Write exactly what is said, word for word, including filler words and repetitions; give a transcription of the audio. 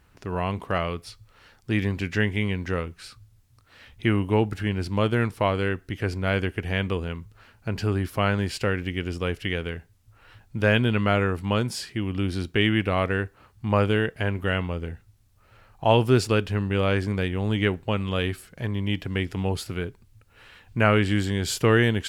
the wrong crowds, leading to drinking and drugs. He would go between his mother and father because neither could handle him, until he finally started to get his life together. Then, in a matter of months, he would lose his baby daughter, mother, and grandmother. All of this led to him realizing that you only get one life and you need to make the most of it. Now he's using his story and